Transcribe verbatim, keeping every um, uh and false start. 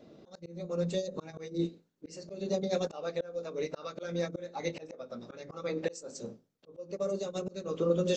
আমার ধীরে ধীরে মনে হচ্ছে মানে ওই বিশেষ করে যদি আমি আমার দাবা খেলার কথা বলি, দাবা খেলা আমি আগে আগে খেলতে পারতাম না, মানে এখন আমার ইন্টারেস্ট আছে। তো বলতে পারো যে আমার মধ্যে নতুন নতুন যে